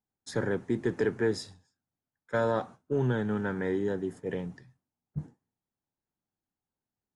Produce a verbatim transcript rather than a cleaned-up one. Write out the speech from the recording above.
Se repite tres veces, cada una en una medida diferente.